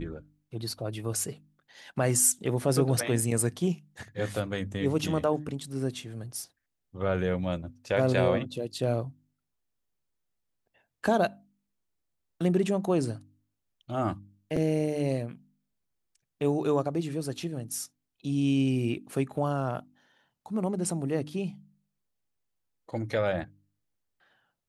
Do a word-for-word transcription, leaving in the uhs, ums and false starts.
Tranquila. Eu discordo de você. Mas eu vou fazer Tudo algumas bem. coisinhas aqui Eu também e eu tenho vou te que mandar ir. o print dos achievements. Valeu, mano. Tchau, tchau, Valeu, hein? tchau, tchau. Cara, lembrei de uma coisa. Ah, É, eu, eu acabei de ver os achievements e foi com a. Como é o nome dessa mulher aqui? como que ela é?